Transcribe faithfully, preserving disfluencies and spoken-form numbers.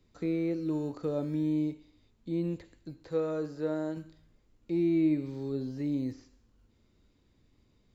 khi lu khờ mi intelligent evils